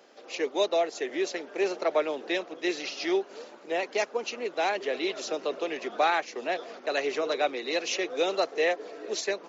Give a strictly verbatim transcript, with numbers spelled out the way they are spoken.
Chegou da hora de serviço, a empresa trabalhou um tempo, desistiu, né, que é a continuidade ali de Santo Antônio de Baixo, né, aquela região da Gameleira, chegando até o centro